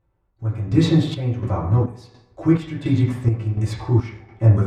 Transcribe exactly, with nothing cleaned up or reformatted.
When conditions change without notice, quick strategic thinking is crucial. And with